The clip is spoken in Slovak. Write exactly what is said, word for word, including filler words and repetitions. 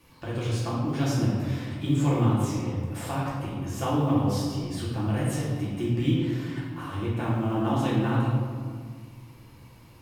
Pretože sú tam úžasné informácie, fakty, zaujímavosti, sú tam recepty, tipy a je tam naozaj nádherný